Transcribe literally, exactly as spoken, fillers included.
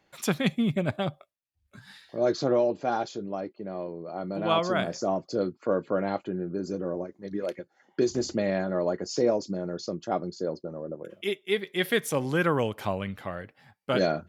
to me, you know? Or like sort of old fashioned, like, you know, I'm Well, announcing right. myself to for for an afternoon visit or like maybe like a businessman or like a salesman or some traveling salesman or whatever, yeah. I if if it's a literal calling card, but Yeah.